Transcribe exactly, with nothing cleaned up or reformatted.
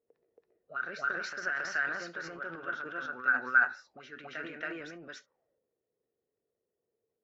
La resta de façanes presenten obertures rectangulars, majoritàriament bastides.